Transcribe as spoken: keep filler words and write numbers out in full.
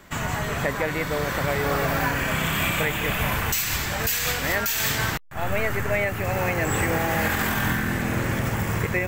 Sadyal dito saka yung presyo. Ayan. Ah, mayans, ito mayans yung ano mayans yung ito yung